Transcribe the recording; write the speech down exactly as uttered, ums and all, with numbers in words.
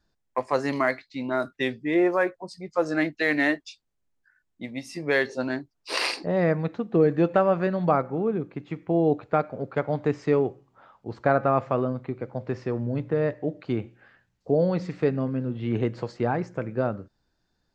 para fazer marketing na T V vai conseguir fazer na internet e vice-versa, né? É, muito doido. Eu tava vendo um bagulho que, tipo, o que, tá, o que aconteceu, os caras tava falando que o que aconteceu muito é o quê? Com esse fenômeno de redes sociais, tá ligado?